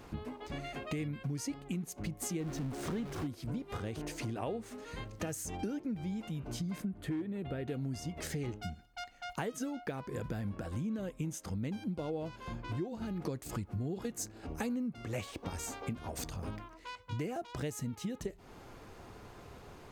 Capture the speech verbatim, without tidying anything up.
Dem musikinspizienten Friedrich Wiebrecht fiel auf, dass irgendwie die tiefen Töne bei der Musik fehlten. Also gab er beim Berliner Instrumentenbauer Johann Gottfried Moritz einen Blechbass in Auftrag. Der präsentierte